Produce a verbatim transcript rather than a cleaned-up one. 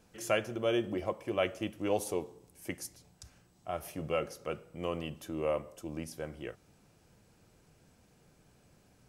Excited about it. We hope you liked it. We also fixed a few bugs, but no need to, uh, to list them here.